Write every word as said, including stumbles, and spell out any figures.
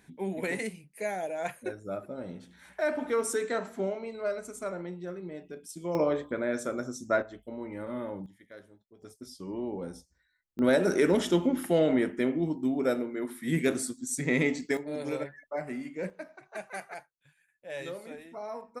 Whey, caralho. Exatamente. É porque eu sei que a fome não é necessariamente de alimento, é psicológica, né? Essa necessidade de comunhão, de ficar junto com outras pessoas. Não é, eu não estou com fome, eu tenho gordura no meu fígado suficiente, tenho gordura na Aham. minha barriga. É, Não isso me aí. falta